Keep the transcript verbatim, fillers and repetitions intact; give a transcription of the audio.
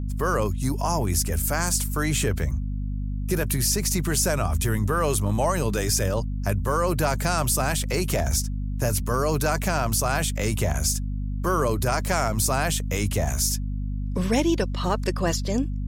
Burrow, you always get fast, free shipping. Get up to sixty percent off during Burrow's Memorial Day sale at burrow.com slash ACAST. That's burrow.com slash ACAST. burrow.com slash ACAST. Ready to pop the question?